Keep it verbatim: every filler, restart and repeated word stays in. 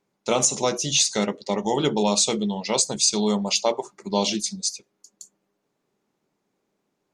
Трансатлантическая работорговля была особенно ужасной в силу ее масштабов и продолжительности.